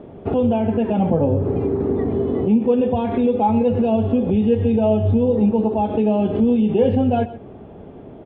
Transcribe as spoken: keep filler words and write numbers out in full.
దాటితే కనపడవు. ఇంకొన్ని పార్టీలు, కాంగ్రెస్ కావచ్చు, బీజేపీ కావచ్చు, ఇంకొక పార్టీ కావచ్చు, ఈ దేశం దాటి